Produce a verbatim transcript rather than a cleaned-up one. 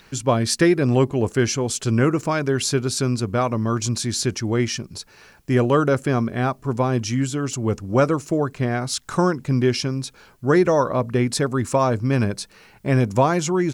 used by state and local officials to notify their citizens about emergency situations. The Alert F M app provides users with weather forecasts, current conditions, radar updates every five minutes, and advisories